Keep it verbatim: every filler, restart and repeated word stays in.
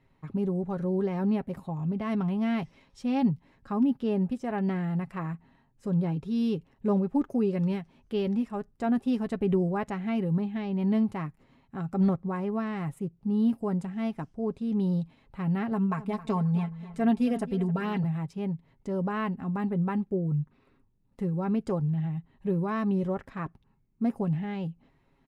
ไม่รู้พอรู้แล้วเนี่ยไปขอไม่ได้มาง่ายๆเช่นเขามีเกณฑ์พิจารณานะคะส่วนใหญ่ที่ลงไปพูดคุยกันเนี่ยเกณฑ์ที่เขาเจ้าหน้าที่เขาจะไปดูว่าจะให้หรือไม่ให้เนี่ยเนื่องจากกำหนดไว้ว่าสิทธินี้ควรจะให้กับผู้ที่มีฐานะลำบากยากจนเนี่ยเจ้าหน้าที่ก็จะไปดูบ้านนะคะเช่นเจอบ้านเอาบ้านเป็นบ้านปูนถือว่าไม่จนนะคะหรือว่ามีรถขับไม่ควรให้